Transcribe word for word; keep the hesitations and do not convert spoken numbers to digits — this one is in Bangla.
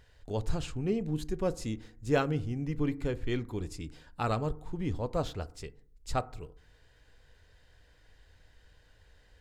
কথা শুনেই বুঝতে পারছি যে আমি হিন্দি পরীক্ষায় ফেল করেছি আর আমার খুবই হতাশ লাগছে। ছাত্র